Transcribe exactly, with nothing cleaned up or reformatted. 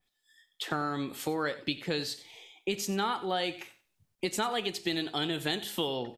term for it, because it's not like it's not like it's been an uneventful